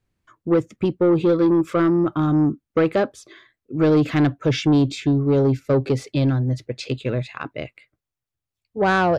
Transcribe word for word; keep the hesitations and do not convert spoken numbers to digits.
with people healing from um, breakups really kind of pushed me to really focus in on this particular topic. Wow,